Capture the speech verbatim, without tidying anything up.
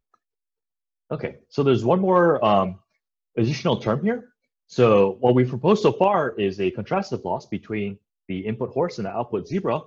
Okay, so there's one more um, additional term here. So what we've proposed so far is a contrastive loss between the input horse and the output zebra.